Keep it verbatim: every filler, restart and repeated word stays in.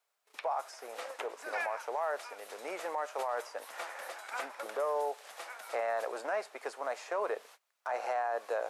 boxing, Filipino martial arts, and Indonesian martial arts, and Jeet Kune Do. And it was nice because when I showed it, I had uh,